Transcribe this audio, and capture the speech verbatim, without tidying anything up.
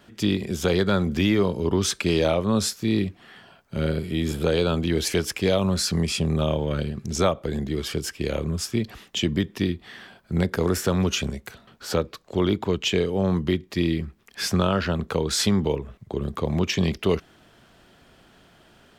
Za jedan dio ruske javnosti i za jedan dio svjetske javnosti, mislim na ovaj zapadni dio svjetske javnosti, će biti neka vrsta mučenika. Sad, koliko će on biti snažan kao simbol, kao mučenik, to